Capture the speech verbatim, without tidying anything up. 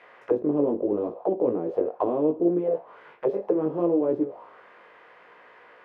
Sitten mä haluan kuunnella kokonaisen albumin. Ja sitten mä haluaisin